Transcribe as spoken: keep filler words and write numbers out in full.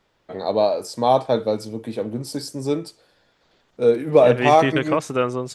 Aber smart halt, weil sie wirklich am günstigsten sind. Äh, überall Ja, wie, wie viel parken. kostet denn so ein